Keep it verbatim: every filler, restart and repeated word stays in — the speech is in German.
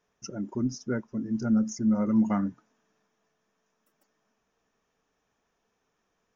als ein Kunstwerk von internationalem Rang.